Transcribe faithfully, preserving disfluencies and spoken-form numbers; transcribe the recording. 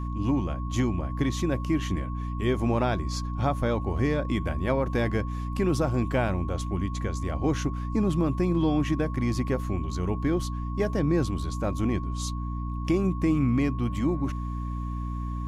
Lula, Dilma, Cristina Kirchner, Evo Morales, Rafael Correa e Daniel Ortega, que nos arrancaram das políticas de arroxo e nos mantêm longe da crise que afunda os europeus e até mesmo os Estados Unidos. Quem tem medo de Hugo